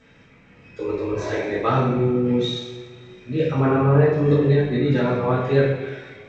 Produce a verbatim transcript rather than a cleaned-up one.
Temen-temen strike-nya bagus, dia aman-aman aja temen-temen ya, jadi jangan khawatir.